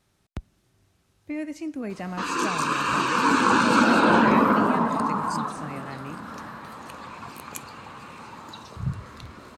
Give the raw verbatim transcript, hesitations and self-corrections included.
Be oeddet ti'n dweud am Awstralia? Ni am ychydig wythnosau eleni.